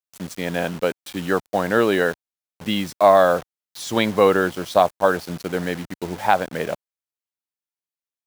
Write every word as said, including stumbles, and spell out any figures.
from C N N. But to your point earlier, these are swing voters or soft partisans, so there may be people who haven't made up